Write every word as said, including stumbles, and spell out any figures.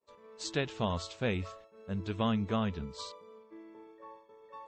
steadfast faith, and divine guidance.